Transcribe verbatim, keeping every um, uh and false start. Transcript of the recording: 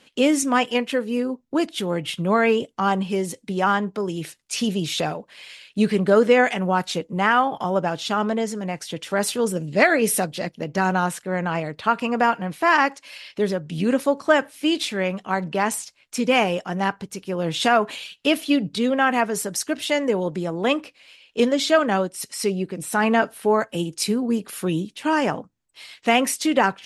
is my interview with George Noory on his Beyond Belief T V show. You can go there and watch it now, all about shamanism and extraterrestrials, the very subject that Don Oscar and I are talking about. And in fact, there's a beautiful clip featuring our guest today on that particular show. If you do not have a subscription, there will be a link in the show notes so you can sign up for a two-week free trial. Thanks to Doctor